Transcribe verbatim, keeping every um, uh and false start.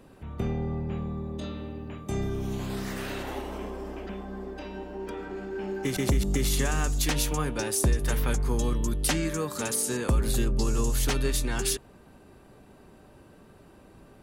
یه شب چشمای بسته، تفکر بود تیر و خسته، آرزوی بلوف شدش نقشه.